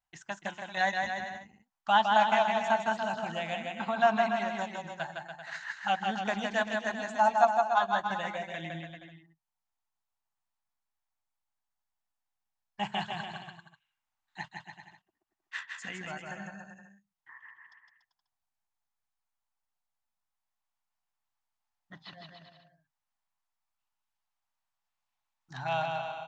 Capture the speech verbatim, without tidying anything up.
Discuss करते हुए आए पाँच लाख का मेरे साथ दस लाख हो जाएगा, होला नहीं नहीं होता आप यूज करिए जब तक साल का पाँच लाख रहेगा कल सही बात है। अच्छा हाँ